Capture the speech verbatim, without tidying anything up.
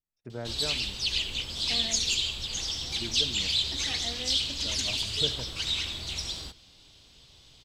Sibelcan mı? Evet. Bildin mi? Evet. Tamam.